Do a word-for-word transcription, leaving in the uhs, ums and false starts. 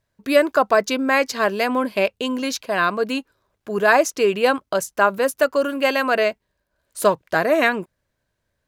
European कपाची match हारले म्हूण हे English खेळांमंदी पुराय स्टेडियम अस्ताव्यस्त करून गेले मरे. सोबता रे हें हांग